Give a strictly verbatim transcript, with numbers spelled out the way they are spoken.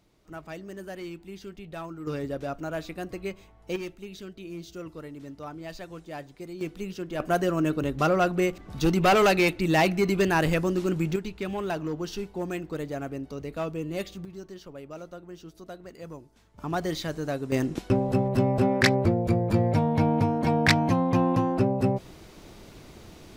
আপনার ফাইল ম্যানেজারে এই অ্যাপ্লিকেশনটি ডাউনলোড হয়ে যাবে, আপনারা সেখান থেকে এই অ্যাপ্লিকেশনটি ইনস্টল করে নেবেন। তো আমি আশা করছি আজকের এই অ্যাপ্লিকেশনটি আপনাদের অনেক অনেক ভালো লাগবে। যদি ভালো লাগে একটি লাইক দিয়ে দিবেন, আর হ্যাঁ বন্ধুগণ ভিডিওটি কেমন লাগলো অবশ্যই কমেন্ট করে জানাবেন। তো দেখা হবে নেক্সট ভিডিওতে, সবাই ভালো থাকবেন, সুস্থ থাকবেন এবং আমাদের সাথে থাকবেন।